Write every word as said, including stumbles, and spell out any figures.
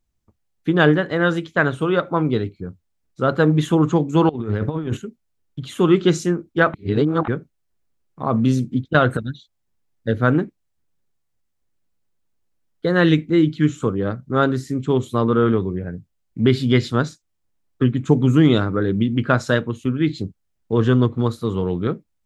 Finalden en az iki tane soru yapmam gerekiyor. Zaten bir soru çok zor oluyor, yapamıyorsun. İki soruyu kesin yap gerekiyor. Abi biz iki arkadaş efendim genellikle iki üç soru ya. Mühendisliğin çoğu sınavları öyle olur yani. Beşi geçmez. Çünkü çok uzun ya, böyle bir, birkaç sayfa sürdüğü için hocanın okuması da zor oluyor.